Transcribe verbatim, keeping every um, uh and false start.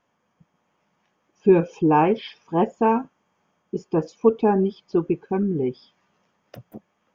Für Fleischfresser ist das Futter nicht so bekömmlich.